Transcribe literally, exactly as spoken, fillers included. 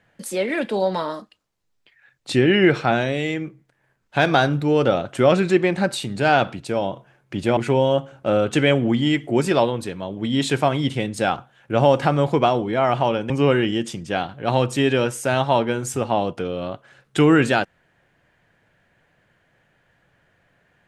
节日多吗？节日还还蛮多的，主要是这边他请假比较比较，比如说呃这边五一国际劳动节嘛，五一是放一天假，然后他们会把五月二号的工作日也请假，然后接着三号跟四号的周日假。